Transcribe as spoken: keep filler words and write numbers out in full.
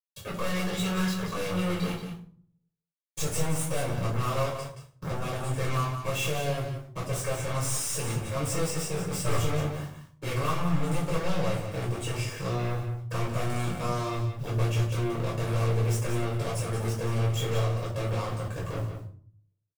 Spokojení držíme, spokojení lidi. Přece nic ten nadnárod, nadnárodní firma, vaše mateřská firma sedí v Francii, jestli si to rozumím. Jak vám hodně prodávají do těch uh, kampaní a do budžetů a tak dále, kdybyste měl práce, kdybyste měl přidat a tak dále, tak jako